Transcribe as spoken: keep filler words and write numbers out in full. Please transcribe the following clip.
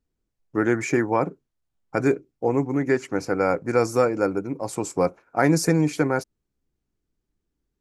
Böyle bir şey var. Hadi onu bunu geç mesela. Biraz daha ilerledin. Asos var. Aynı senin işte